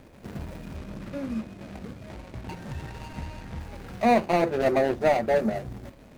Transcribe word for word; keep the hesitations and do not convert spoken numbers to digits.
Mm. Oh, how did I manage that? I don't know.